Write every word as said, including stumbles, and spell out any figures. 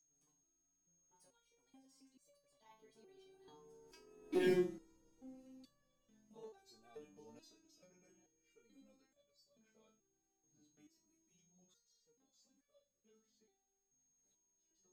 Well, as an added bonus, I decided I'd show you another kind of slingshot. This is basically the most simple slingshot you've ever seen.